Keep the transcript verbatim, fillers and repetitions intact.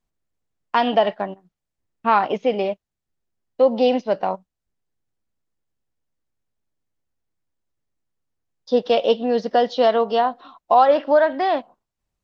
अंदर करना। हाँ इसीलिए। तो गेम्स बताओ। ठीक है, एक म्यूजिकल चेयर हो गया। और एक वो रख दे,